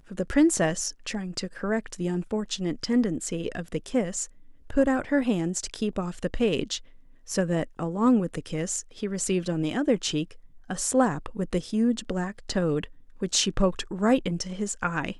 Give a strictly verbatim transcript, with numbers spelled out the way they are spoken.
The princess, trying to correct the unfortunate tendency of the kiss, put out her hands to keep off the page, so that, along with the kiss, he received on the other cheek a slap with the huge black toad, which she poked right into his eye.